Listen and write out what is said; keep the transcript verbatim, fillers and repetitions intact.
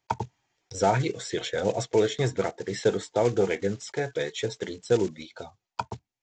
Záhy osiřel a společně s bratry se dostal do regentské péče strýce Ludvíka.